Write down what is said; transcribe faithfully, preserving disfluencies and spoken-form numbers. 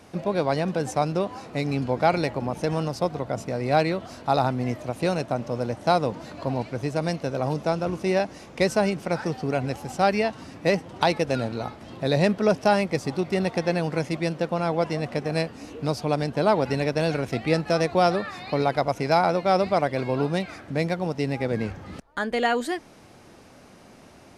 Que vayan pensando en invocarle, como hacemos nosotros casi a diario, a las administraciones, tanto del Estado como precisamente de la Junta de Andalucía, que esas infraestructuras necesarias es, hay que tenerlas. El ejemplo está en que si tú tienes que tener un recipiente con agua, tienes que tener no solamente el agua, tienes que tener el recipiente adecuado, con la capacidad adecuada para que el volumen venga como tiene que venir. Ante la ausencia